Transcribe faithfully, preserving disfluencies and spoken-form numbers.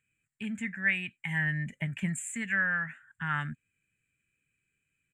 integrate and and consider um,